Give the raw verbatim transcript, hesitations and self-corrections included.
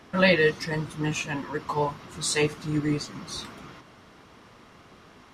Later transmission recall for safety reasons.